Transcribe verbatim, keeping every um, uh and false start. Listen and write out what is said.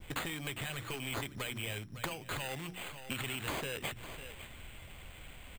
to mechanical music radio dot com. You can either search